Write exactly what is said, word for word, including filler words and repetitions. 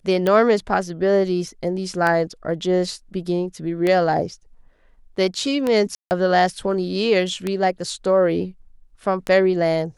The enormous possibilities in these lines are just beginning to be realized. The achievements of the last twenty years read like a story from fairyland.